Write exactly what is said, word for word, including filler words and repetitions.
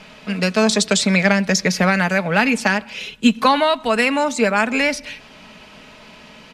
de todos estos inmigrantes que se van a regularizar y cómo podemos llevarles